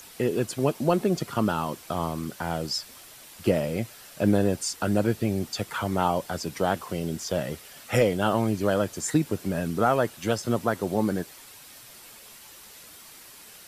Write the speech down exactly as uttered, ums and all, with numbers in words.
it, it's one, one thing to come out um, as gay, and then it's another thing to come out as a drag queen and say, hey, not only do I like to sleep with men, but I like dressing up like a woman.